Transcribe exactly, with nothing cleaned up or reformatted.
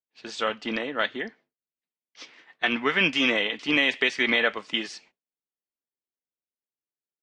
This is our D N A right here. And within D N A, D N A is basically made up of these